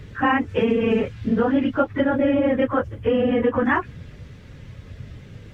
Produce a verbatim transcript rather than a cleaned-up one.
eh, dos helicópteros de, de, eh, de CONAF